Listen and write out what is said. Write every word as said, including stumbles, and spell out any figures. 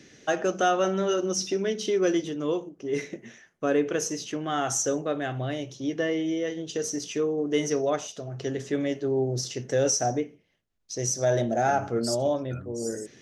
Ah, que eu tava no, nos filmes antigos ali de novo, que parei para assistir uma ação com a minha mãe aqui, daí a gente assistiu o Denzel Washington, aquele filme dos Titãs, sabe? Não sei se vai lembrar Ah, por os nome, Titãs. por